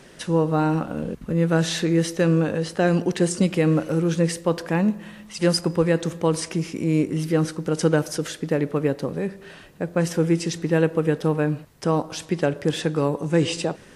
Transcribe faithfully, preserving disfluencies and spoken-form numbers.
słowa, ponieważ jestem stałym uczestnikiem różnych spotkań Związku Powiatów Polskich i Związku Pracodawców Szpitali Powiatowych. Jak Państwo wiecie, szpitale powiatowe to szpital pierwszego wejścia.